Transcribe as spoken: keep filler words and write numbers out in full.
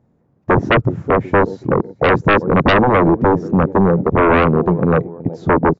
They serve the freshest like oysters and apparently like it tastes nothing like the whole one. I think and like it's so good.